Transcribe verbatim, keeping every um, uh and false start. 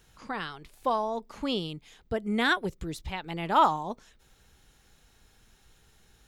crowned fall queen, but not with Bruce Patman at all.